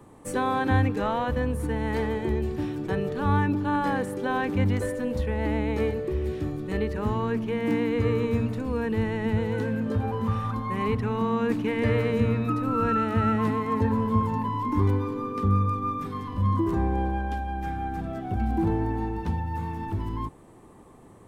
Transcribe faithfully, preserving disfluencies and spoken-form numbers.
Sun and garden scent, and time passed like a distant train. Then it all came to an end. Then it all came to an end.